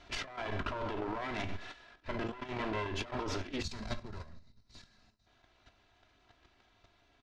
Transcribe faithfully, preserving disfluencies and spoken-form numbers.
tribe called the Waorani have been living in the jungles of eastern Ecuador.